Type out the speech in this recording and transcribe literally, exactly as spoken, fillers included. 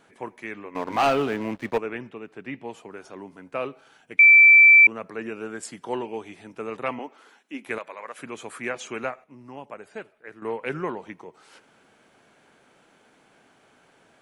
porque lo normal en un tipo de evento de este tipo sobre salud mental es que una pléyade de psicólogos y gente del ramo y que la palabra filosofía suela no aparecer, es lo, es lo lógico.